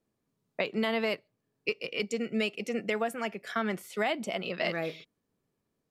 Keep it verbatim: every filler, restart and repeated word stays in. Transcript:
right? None of it, it, it didn't make, it didn't, there wasn't like a common thread to any of it. Right.